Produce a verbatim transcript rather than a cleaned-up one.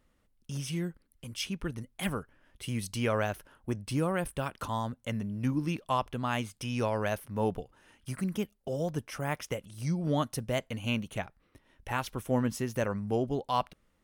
Easier and cheaper than ever to use D R F with D R F dot com and the newly optimized D R F Mobile. You can get all the tracks that you want to bet and handicap. Past performances that are mobile opt